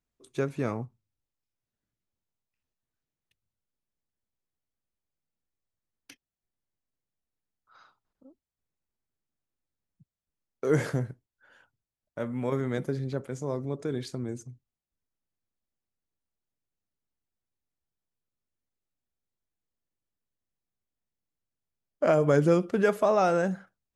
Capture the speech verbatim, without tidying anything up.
De avião. É movimento, a gente já pensa logo motorista mesmo. Ah, mas eu não podia falar, né?